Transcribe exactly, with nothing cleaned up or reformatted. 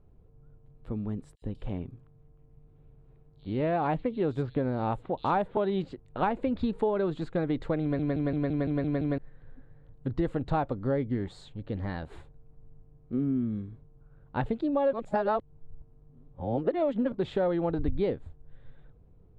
from whence they came. Yeah, I think he was just gonna. Uh, th I thought he. I think he thought it was just gonna be twenty min min min min min min min min. A different type of Grey Goose you can have. Hmm. I think he might have set up on videos of the show he wanted to give.